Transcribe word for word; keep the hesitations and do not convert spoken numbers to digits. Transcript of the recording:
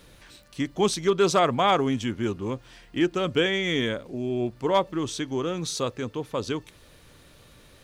que conseguiu desarmar o indivíduo. E também o próprio segurança tentou fazer o que